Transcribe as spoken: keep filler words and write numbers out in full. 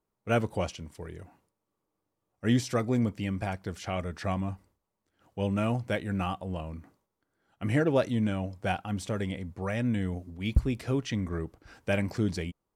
But I have a question for you. Are you struggling with the impact of childhood trauma? Well, know that you're not alone. I'm here to let you know that I'm starting a brand new weekly coaching group that includes a